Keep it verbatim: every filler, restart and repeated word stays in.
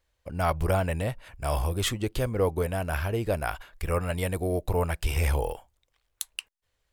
na mbura nene, na oho gĩcunjĩ kĩa mĩrongo ĩnana harĩ igana kĩronania nĩ gũgũkorwo na kĩheho.